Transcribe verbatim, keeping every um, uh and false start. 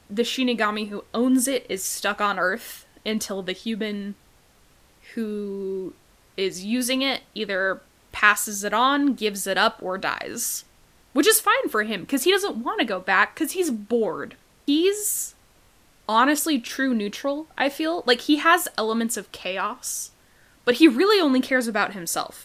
the Shinigami who owns it is stuck on Earth until the human who is using it either passes it on, gives it up, or dies. Which is fine for him, because he doesn't want to go back, because he's bored. He's honestly true neutral, I feel. Like, he has elements of chaos, but he really only cares about himself.